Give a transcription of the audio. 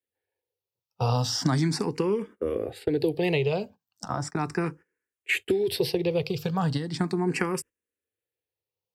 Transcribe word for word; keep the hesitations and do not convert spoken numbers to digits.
A snažím se o to, se mi to úplně nejde, ale zkrátka čtu, co se kde v jakých firmách děje, když na to mám čas.